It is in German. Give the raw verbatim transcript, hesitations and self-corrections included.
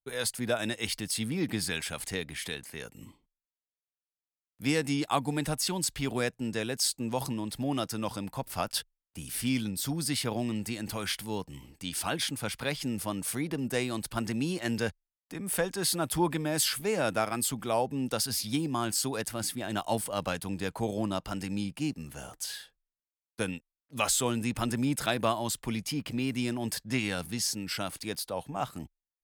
erst wieder eine echte Zivilgesellschaft hergestellt werden. Wer die Argumentationspirouetten der letzten Wochen und Monate noch im Kopf hat, die vielen Zusicherungen, die enttäuscht wurden, die falschen Versprechen von Freedom Day und Pandemieende, dem fällt es naturgemäß schwer, daran zu glauben, dass es jemals so etwas wie eine Aufarbeitung der Corona-Pandemie geben wird. Denn was sollen die Pandemietreiber aus Politik, Medien und der Wissenschaft jetzt auch machen?